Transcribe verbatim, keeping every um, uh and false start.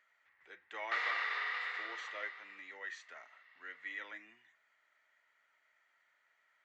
The diver forced open the oyster, revealing